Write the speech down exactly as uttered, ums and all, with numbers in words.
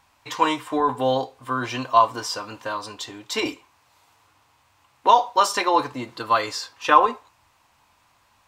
twenty-four volt version of the seven thousand two T. Well, let's take a look at the device, shall we?